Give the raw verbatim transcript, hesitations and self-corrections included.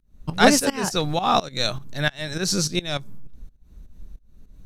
What I said that? This a while ago, and I, and this is you know